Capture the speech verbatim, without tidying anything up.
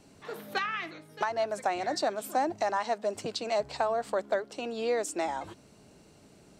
My name is Diana Jemison, and I have been teaching at Keller for thirteen years now.